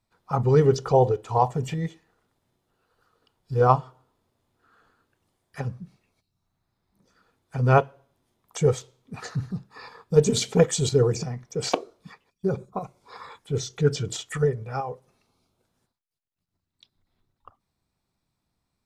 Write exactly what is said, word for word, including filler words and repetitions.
I believe it's called autophagy. Yeah. And, and that just, that just fixes everything. Just, yeah, just gets it straightened out.